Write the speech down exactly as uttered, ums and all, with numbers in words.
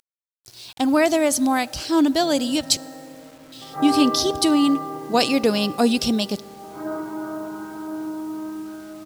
And where there is more accountability, you have to, you can keep doing what you're doing, or you can make a